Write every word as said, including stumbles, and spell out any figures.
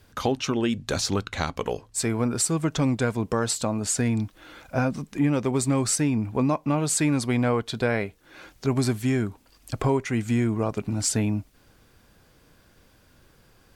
culturally desolate capital. See, when the silver-tongued devil burst on the scene, uh, you know, there was no scene. Well, not, not a scene as we know it today. There was a view, a poetry view rather than a scene.